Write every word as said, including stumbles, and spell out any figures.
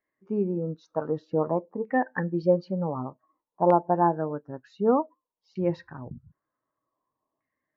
Retiri instal·lació elèctrica amb vigència anual de la parada o atracció, si escau.